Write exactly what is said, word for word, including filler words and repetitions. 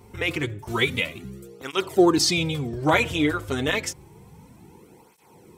Make it a great day, and look forward to seeing you right here for the next